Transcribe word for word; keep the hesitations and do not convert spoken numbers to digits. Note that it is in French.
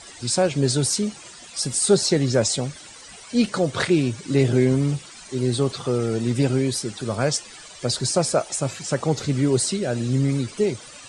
apprentissage, mais aussi cette socialisation, y compris les rhumes et les autres, les virus et tout le reste, parce que ça, ça, ça, ça contribue aussi à l'immunité